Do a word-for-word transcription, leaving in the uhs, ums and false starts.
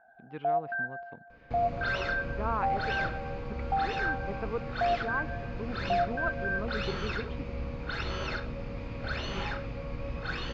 Держалась молодцом. Да, это сексизм, это вот часть ее и многих других женщин.